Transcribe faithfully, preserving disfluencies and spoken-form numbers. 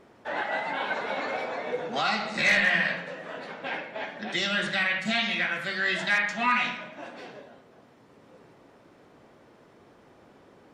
What? Then, uh, the dealer's got a ten, you gotta figure he's got twenty.